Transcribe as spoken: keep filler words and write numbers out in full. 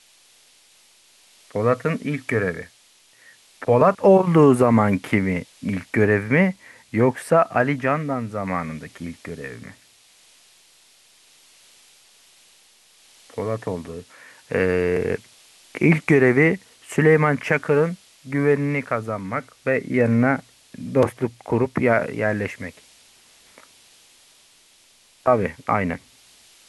Polat'ın ilk görevi. Polat olduğu zamanki mi ilk görev mi yoksa Ali Candan zamanındaki ilk görev mi? Polat olduğu. Ee, ilk görevi Süleyman Çakır'ın güvenini kazanmak ve yanına dostluk kurup yerleşmek. Tabii, aynen.